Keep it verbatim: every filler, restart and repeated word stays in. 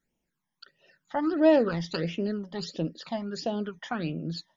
From the railway station in the distance came the sound of trains.